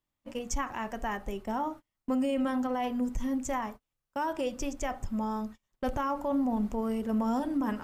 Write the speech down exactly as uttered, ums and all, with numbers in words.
cái chạc à cái ta tây cáo mà người mang cái lại nụ than chạy có cái chi chập thầm mong là tao con mồn bồi là mớn màn